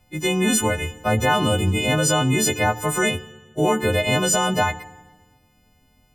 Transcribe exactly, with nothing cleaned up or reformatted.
Being newsworthy by downloading the Amazon Music app for free, or go to amazon dot com.